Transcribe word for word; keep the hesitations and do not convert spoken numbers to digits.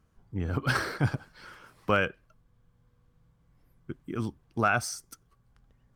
Yeah. But last